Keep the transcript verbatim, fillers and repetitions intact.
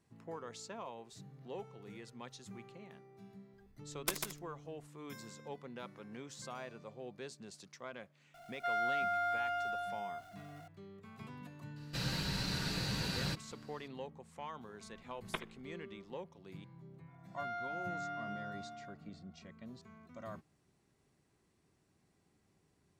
support ourselves locally as much as we can. So this is where Whole Foods has opened up a new side of the whole business to try to make a link back to the farm. Them supporting local farmers, it helps the community locally. Our goals are Mary's turkeys and chickens, but our